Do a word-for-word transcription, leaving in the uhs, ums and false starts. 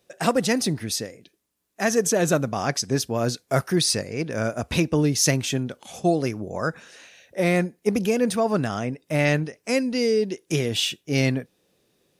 Albert Jensen Crusade. As it says on the box, this was a crusade, a, a papally sanctioned holy war. And it began in twelve oh nine and ended-ish in